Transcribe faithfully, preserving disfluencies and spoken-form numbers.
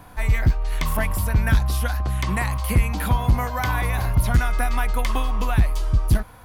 Frank Sinatra, Nat King Cole, Mariah. Turn out that Michael Bublé.